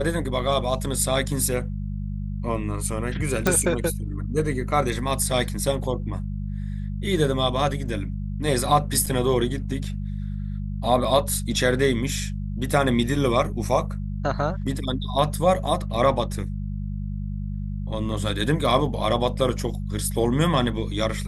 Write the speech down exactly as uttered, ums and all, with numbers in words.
Dedim ki bak abi atınız sakinse ondan sonra güzelce sürmek istiyorum ben. Dedi ki kardeşim at sakin sen korkma. İyi dedim abi hadi gidelim. Neyse at pistine doğru gittik. Abi at içerideymiş. Bir tane midilli var ufak. Aha. Bir tane at var at arabatı. Ondan sonra dedim ki abi bu arabatları çok hırslı olmuyor mu hani bu yarışlar?